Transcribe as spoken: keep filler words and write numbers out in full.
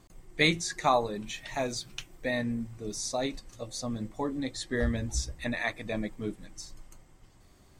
Bates College has been the site of some important experiments and academic movements.